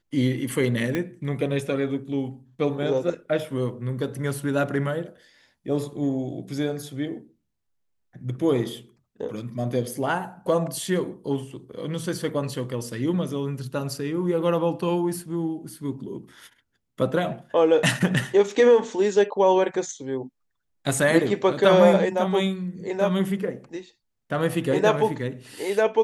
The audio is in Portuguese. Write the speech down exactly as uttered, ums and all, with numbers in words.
E, e foi inédito, nunca na história do clube, pelo menos Exato. acho eu, nunca tinha subido à primeira. Eles, o, o presidente subiu, depois, Yeah. pronto, manteve-se lá. Quando desceu, ou, eu não sei se foi quando desceu que ele saiu, mas ele entretanto saiu e agora voltou e subiu, subiu o clube. Patrão, Olha, eu fiquei mesmo feliz é que o Alverca subiu. a Uma sério, equipa eu que também, ainda há pouco, também, ainda há, também fiquei. diz? Também fiquei, Ainda há também pouco, fiquei. ainda há